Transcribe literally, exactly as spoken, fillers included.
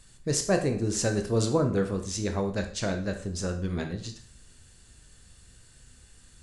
Miss Pettingil said it was wonderful to see how that child let himself be managed.